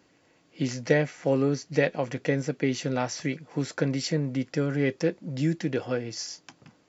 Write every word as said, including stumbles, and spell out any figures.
his death follows that of the cancer patient last week whose condition deteriorated due to the haze